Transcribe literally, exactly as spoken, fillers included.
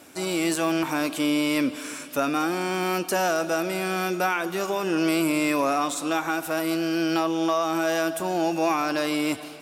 عزيز حكيم فمن تاب من بعد ظلمه وأصلح فإن الله يتوب عليه